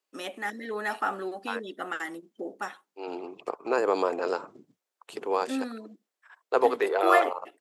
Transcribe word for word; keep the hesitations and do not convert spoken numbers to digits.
เม็ดนะ ไม่รู้นะ ความรู้พี่มีประมาณนี้ ถูกเปล่า? อืม ป น่าจะประมาณนั้นแหละครับ คิดว่า อืใช่ ม แล้วปกติ เอ่กล้วย อ